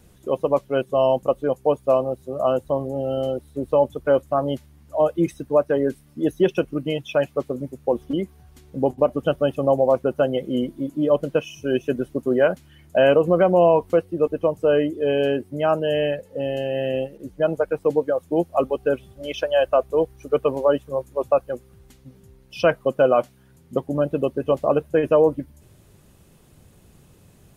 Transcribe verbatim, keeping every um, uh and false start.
osobach, które są, pracują w Polsce, ale są, są obcokrajowcami, ich sytuacja jest, jest jeszcze trudniejsza niż pracowników polskich, bo bardzo często oni są na umowach zlecenie i, i, i o tym też się dyskutuje. Rozmawiamy o kwestii dotyczącej zmiany, zmiany zakresu obowiązków albo też zmniejszenia etatów. Przygotowywaliśmy ostatnio w trzech hotelach dokumenty dotyczące, ale tutaj załogi